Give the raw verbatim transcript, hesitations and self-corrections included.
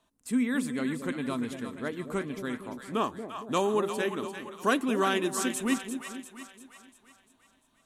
Two years ago, you couldn't have done this trade, right? You couldn't have traded Carlson. No, no one would have taken him. Frankly, Ryan, in six weeks,